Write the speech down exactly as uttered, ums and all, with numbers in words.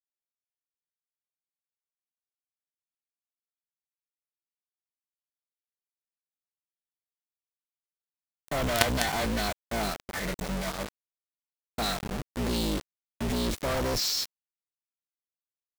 Oh no, I'm not, I'm not, uh, heard of them, no. Um, the, the farthest